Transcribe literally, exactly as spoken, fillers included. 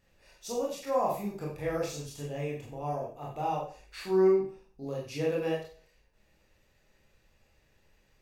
So let's draw a few comparisons today and tomorrow about true, legitimate